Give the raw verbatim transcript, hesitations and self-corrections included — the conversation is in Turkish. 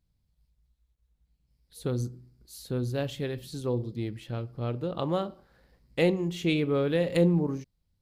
Söz Sözler Şerefsiz Oldu diye bir şarkı vardı ama en şeyi böyle en vurucu